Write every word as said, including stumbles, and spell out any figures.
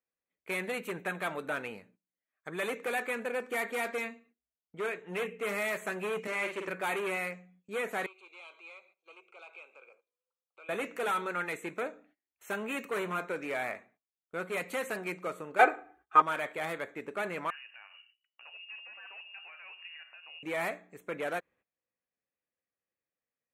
केंद्रीय चिंतन का मुद्दा नहीं है। अब ललित कला के अंतर्गत क्या क्या आते हैं? जो नृत्य है, संगीत है, चित्रकारी है, ये सारी चीजें आती है ललित कला के अंतर्गत। तो ललित कला में उन्होंने सिर्फ संगीत को ही महत्व दिया है, क्योंकि अच्छे संगीत को सुनकर हमारा क्या है, व्यक्तित्व का निर्माण दिया है। इस पर ज्यादा